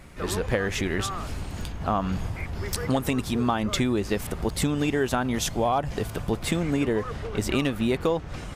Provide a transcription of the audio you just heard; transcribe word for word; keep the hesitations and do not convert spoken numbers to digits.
There's the parachuters. Um, one thing to keep in mind too is if the platoon leader is on your squad, if the platoon leader is in a vehicle,